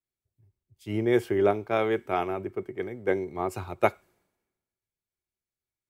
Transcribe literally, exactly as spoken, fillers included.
චීනයේ ශ්‍රී ලංකාවේ තානාධිපති කෙනෙක් දැන් මාස හතක්